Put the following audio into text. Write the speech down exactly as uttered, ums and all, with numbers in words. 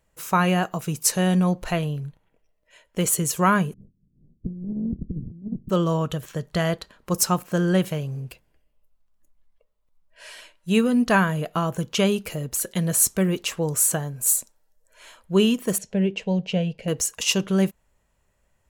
fire of eternal pain. This is right, the Lord of the dead, but of the living. You and I are the Jacobs in a spiritual sense. We, the spiritual Jacobs, should live